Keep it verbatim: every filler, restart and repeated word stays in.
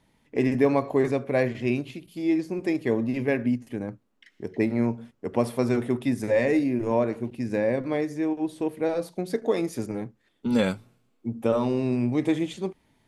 ele deu uma coisa pra gente que eles não têm, que é o livre-arbítrio, né? Eu tenho, eu posso fazer o que eu quiser e a hora que eu quiser, mas eu sofro as consequências, né? É. Então, muita gente não